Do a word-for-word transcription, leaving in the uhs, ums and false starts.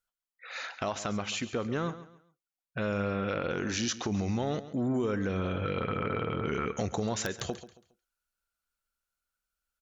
Alors ça marche super bien euh, jusqu'au moment où euh, le, on commence à être trop